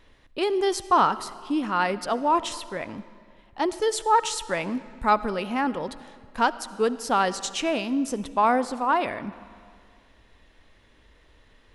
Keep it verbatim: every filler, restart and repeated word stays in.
In this box, he hides a watch spring, and this watch spring, properly handled, cuts good-sized chains and bars of iron.